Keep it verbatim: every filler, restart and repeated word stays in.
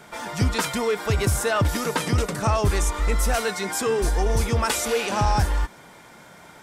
You just do it for yourself. You the, you the coldest, intelligent too. Ooh, you my sweetheart.